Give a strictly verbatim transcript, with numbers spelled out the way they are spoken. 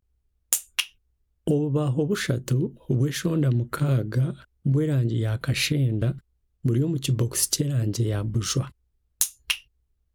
Obubaaho bushatu bw'eshonda mukaaga bw'erangi ya kashenda buri omu kibokisi ky'erangi ya bujwa.